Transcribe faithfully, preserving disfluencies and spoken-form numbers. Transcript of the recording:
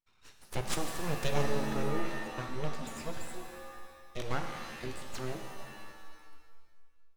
Cette chanson est également connue par Mickey Flipsy et moi, un petit son.